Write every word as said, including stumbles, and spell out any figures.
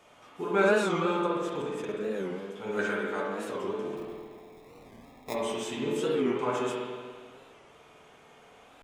Urmează următoarea dispoziție de angajare ca administrator. Am susținut să diminuăm acest